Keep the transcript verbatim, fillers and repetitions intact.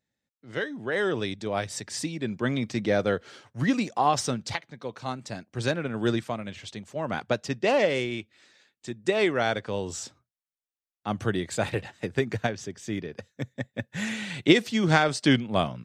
Very rarely do I succeed in bringing together really awesome technical content presented in a really fun and interesting format. But today, today, Radicals, I'm pretty excited. I think I've succeeded. If you have student loans,